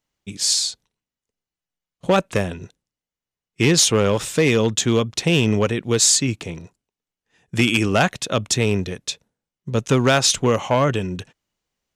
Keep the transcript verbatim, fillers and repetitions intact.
peace. What then? Israel failed to obtain what it was seeking. The elect obtained it, but the rest were hardened